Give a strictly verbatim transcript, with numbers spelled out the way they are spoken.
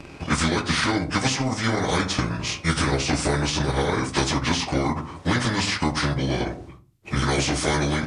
If you like the show, give us a review on iTunes. You can also find us in the Hive, that's our Discord, link in the description below. You can also find a link